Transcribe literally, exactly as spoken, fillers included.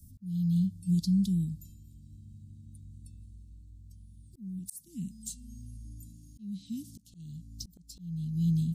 Weenie wooden door. What's that? You have the key to the teeny weeny